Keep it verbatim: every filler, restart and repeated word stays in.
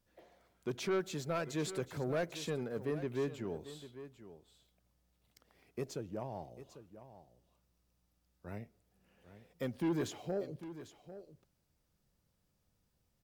The church is not just a collection of individuals. It's a y'all. It's a y'all. Right? Right? And through this whole, and through this whole